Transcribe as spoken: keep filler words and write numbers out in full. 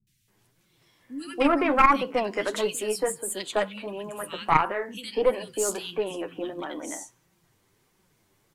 We would be wrong to think that because Jesus was in such communion with the Father, he didn't feel the sting of human loneliness.